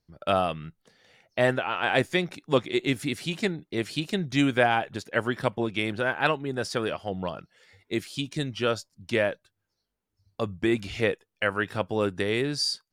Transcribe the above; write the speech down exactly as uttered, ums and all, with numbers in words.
Um, and I, I think, look, if if he can if he can do that just every couple of games, I, I don't mean necessarily a home run. If he can just get a big hit every couple of days,